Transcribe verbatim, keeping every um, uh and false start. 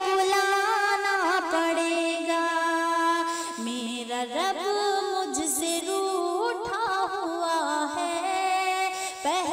बुलाना पड़ेगा। मेरा रब मुझसे रूठा हुआ है।